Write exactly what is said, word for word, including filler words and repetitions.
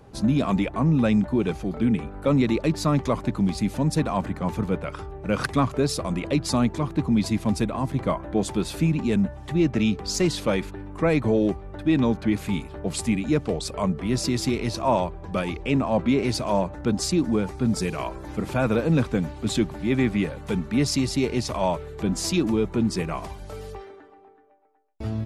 As nie aan die aanlyn kode voldoen nie, kan jy die Uitsaai-Klagtekommissie van Suid-Afrika verwittig. Rig klagtes aan die Uitsaai-Klagtekommissie van Suid-Afrika, posbus vier een twee drie ses vyf, Craig Hall twee nul twee vier, of stuur die e-pos aan b c c s a by n a b s a punt co punt z a. Vir verdere inligting, besoek w w w punt b c c s a punt co punt z a.